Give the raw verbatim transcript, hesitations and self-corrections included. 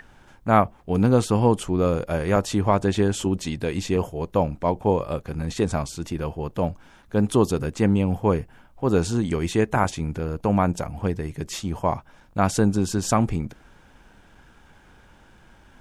那我那个时候除了呃要企划这些书籍的一些活动，包括呃可能现场实体的活动，跟作者的见面会，或者是有一些大型的动漫展会的一个企划，那甚至是商品。